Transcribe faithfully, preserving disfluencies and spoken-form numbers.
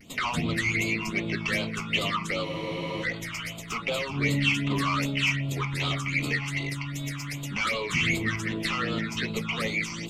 Calling me with the death of John Bell. The Bellridge grudge would not be lifted. No, she would return to the place